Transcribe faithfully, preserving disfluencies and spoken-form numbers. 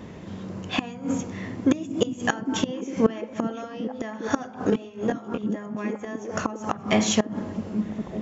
Hence, this is a case where following the herd may not be the wisest course of action.